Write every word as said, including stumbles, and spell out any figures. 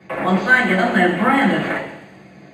Once I get them, they're branded.